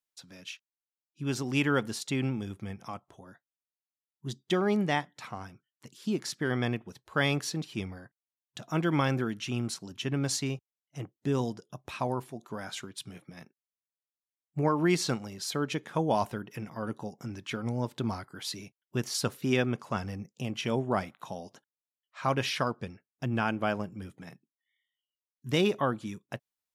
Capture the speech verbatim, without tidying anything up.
He was a leader of the student movement Otpor. It was during that time that he experimented with pranks and humor to undermine the regime's legitimacy and build a powerful grassroots movement. More recently, Serja co-authored an article in the Journal of Democracy with Sophia McLennan and Joe Wright called How to Sharpen a Nonviolent Movement. They argue a